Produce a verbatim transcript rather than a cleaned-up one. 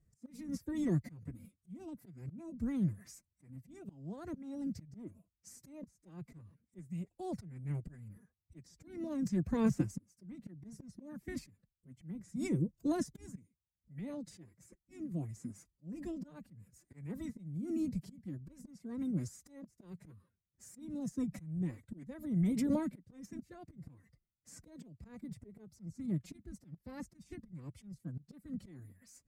Decisions for your company. You look for the no-brainers. And if you have a lot of mailing to do, Stamps dot com is the ultimate no-brainer. It streamlines your processes to make your business more efficient, which makes you less busy. Mail checks, invoices, legal documents, and everything you need to keep your business running with Stamps dot com. Seamlessly connect with every major marketplace and shopping cart. Schedule package pickups and see your cheapest and fastest shipping options from different carriers.